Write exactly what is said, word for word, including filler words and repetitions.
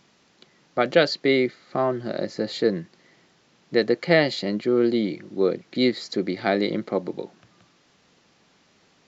but Judge Bay found her assertion that the cash and jewellery were gifts to be highly improbable